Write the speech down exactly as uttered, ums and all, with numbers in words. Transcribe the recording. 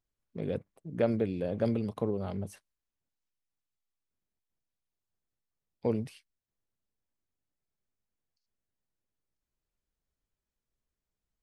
بجد جنب ال... جنب المكرونة عامة. قول لي.